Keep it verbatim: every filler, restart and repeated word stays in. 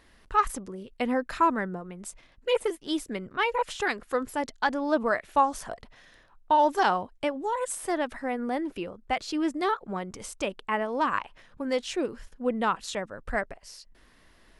Possibly, in her calmer moments, Missus Eastman might have shrunk from such a deliberate falsehood, although it was said of her in Lynnfield that she was not one to stick at a lie when the truth would not serve her purpose.